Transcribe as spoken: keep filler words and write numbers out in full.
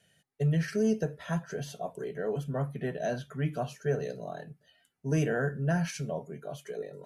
Initially the Patris operator was marketed as Greek Australian Line, later National Greek Australian Line.